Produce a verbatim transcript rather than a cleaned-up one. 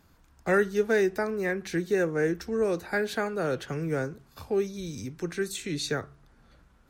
而一位当年职业为猪肉摊商的成员后亦已不知去向。